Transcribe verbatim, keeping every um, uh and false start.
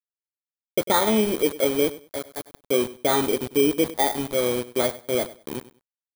The following is a list of officers signed included at the last election.